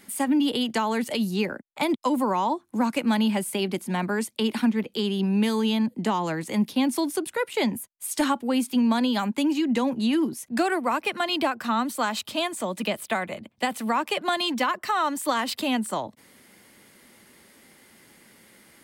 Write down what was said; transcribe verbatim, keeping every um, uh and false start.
seventy-eight dollars a year. And overall, Rocket Money has saved its members eight hundred eighty million dollars in canceled subscriptions. Stop wasting money on things you don't use. Go to rocketmoney.com slash cancel to get started. That's rocketmoney.com slash cancel.